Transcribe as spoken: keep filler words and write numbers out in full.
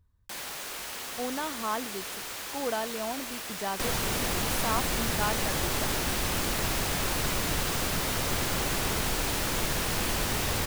ਉਹਨਾਂ ਹਾਲ ਵਿੱਚ ਘੋੜਾ ਲਿਆਉਣ ਦੀ ਇਜਾਜ਼ਤ ਤੋਂ ਸਾਫ ਇਨਕਾਰ ਕਰ ਦਿੱਤਾ.